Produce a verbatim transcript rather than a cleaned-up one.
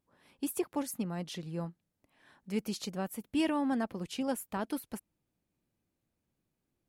и с тех пор снимает жилье. В две тысячи двадцать первом она получила статус